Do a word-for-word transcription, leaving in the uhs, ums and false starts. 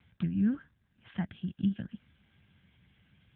"Do you?" said he eagerly.